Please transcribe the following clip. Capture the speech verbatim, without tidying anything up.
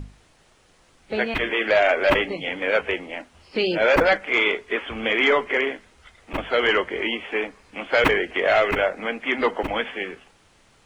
Peña... que lee la, la etnia, sí. me da Peña. Sí. La verdad que es un mediocre, no sabe lo que dice, no sabe de qué habla, no entiendo cómo es el,